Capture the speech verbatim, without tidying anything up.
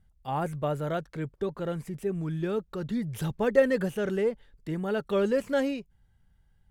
आज बाजारात क्रिप्टोकरन्सीचे मूल्य कधी झपाट्याने घसरले ते मला कळलेच नाही.